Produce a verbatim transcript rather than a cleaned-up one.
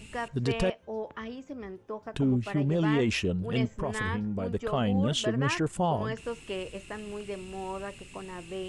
the detective to humiliation in profiting by the kindness of Mister Fogg.